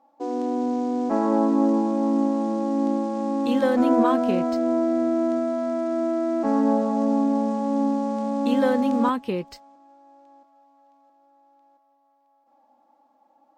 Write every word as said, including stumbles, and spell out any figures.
E-learning market. E-learning market.